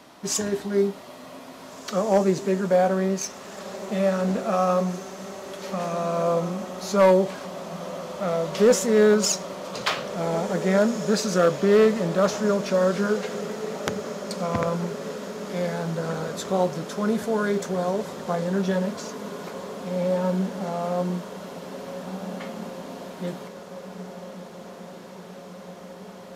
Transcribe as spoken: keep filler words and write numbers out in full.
safely, uh, all these bigger batteries. And um, um, so uh, this is, uh, again, this is our big industrial charger. Um, and uh, it's called the twenty-four A twelve by Energenics. And um, it